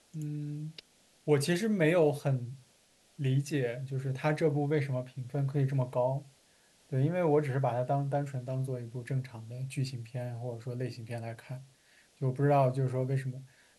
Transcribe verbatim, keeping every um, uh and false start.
嗯，我其实没有很理解，就是它这部为什么评分可以这么高。对，因为我只是把它当单纯当做一部正常的剧情片或者说类型片来看，就不知道就是说为什么。